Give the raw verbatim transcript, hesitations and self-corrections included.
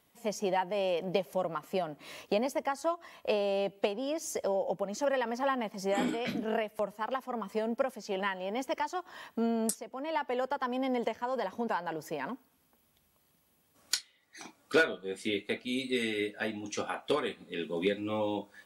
necesidad de, de formación. Y en este caso eh, pedís o, o ponéis sobre la mesa la necesidad de reforzar la formación profesional. Y en este caso mmm, se pone la pelota también en el tejado de la Junta de Andalucía, ¿no? Claro, es decir, es que aquí eh, hay muchos actores. El gobierno